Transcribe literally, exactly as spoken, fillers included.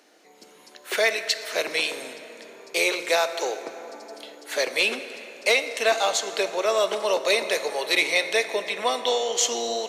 Félix Fermín, el Gato. Fermín entra a su temporada número veinte como dirigente, continuando su